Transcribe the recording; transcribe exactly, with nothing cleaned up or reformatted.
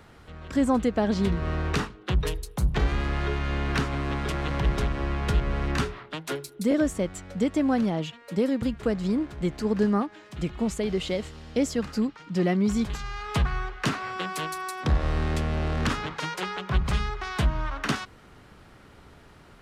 Présenté par Gilles. Des recettes, des témoignages, des rubriques Poitevine, des tours de main, des conseils de chef et surtout de la musique.